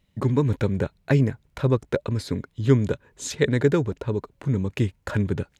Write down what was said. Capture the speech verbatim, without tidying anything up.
ꯀꯔꯤꯒꯨꯝꯕ ꯃꯇꯝꯗ ꯑꯩꯅ ꯊꯕꯛꯇ ꯑꯃꯁꯨꯡ ꯌꯨꯝꯗ ꯁꯦꯟꯅꯒꯗꯧꯕ ꯊꯕꯛ ꯄꯨꯝꯅꯃꯛꯀꯤ ꯈꯟꯕꯗ